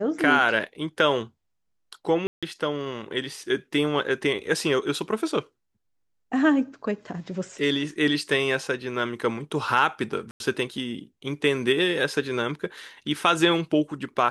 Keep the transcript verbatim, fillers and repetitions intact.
Deus livre. Cara, então, como eles estão. Eles eh, têm uma. eh, têm- assim, eu, eu sou professor. Ai, coitado de você. Eles, eles têm essa dinâmica muito rápida. Você tem que entender essa dinâmica e fazer um pouco de parte